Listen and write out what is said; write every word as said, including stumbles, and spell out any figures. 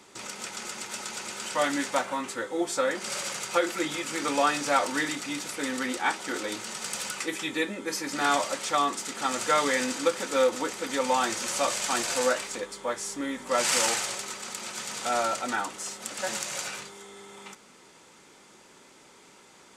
try and move back onto it. Also, hopefully you drew the lines out really beautifully and really accurately. If you didn't, this is now a chance to kind of go in, look at the width of your lines and start to try and correct it by smooth, gradual uh, amounts. Okay?